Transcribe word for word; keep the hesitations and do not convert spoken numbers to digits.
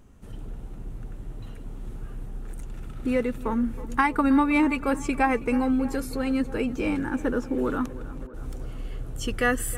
Beautiful. Ay, comimos bien rico, chicas. Tengo mucho sueño, estoy llena, se los juro. Chicas,